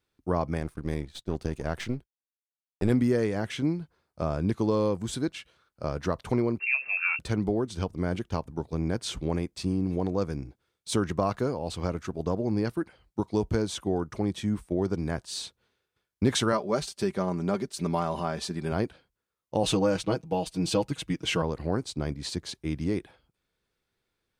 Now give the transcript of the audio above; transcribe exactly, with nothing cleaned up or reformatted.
Rob Manfred may still take action. In N B A action, uh, Nikola Vucevic uh, dropped twenty-one, ten boards to help the Magic top the Brooklyn Nets, one eighteen, one eleven. Serge Ibaka also had a triple-double in the effort. Brook Lopez scored twenty-two for the Nets. Knicks are out west to take on the Nuggets in the Mile High City tonight. Also last night, the Boston Celtics beat the Charlotte Hornets ninety-six eighty-eight.